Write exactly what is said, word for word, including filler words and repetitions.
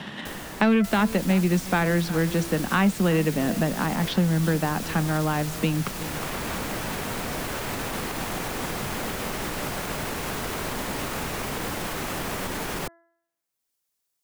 I would have thought that maybe the spiders were just an isolated event, but I actually remember that time in our lives being